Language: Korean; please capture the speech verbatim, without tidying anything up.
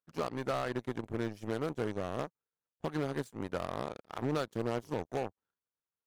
협조합니다. 이렇게 좀 보내주시면은 저희가 확인을 하겠습니다. 아무나 전화할 수는 없고